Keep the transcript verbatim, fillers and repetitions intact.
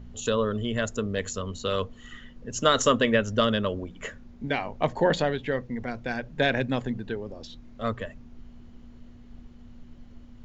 chiller, and he has to mix them. So it's not something that's done in a week. No, of course I was joking about that. That had nothing to do with us. Okay.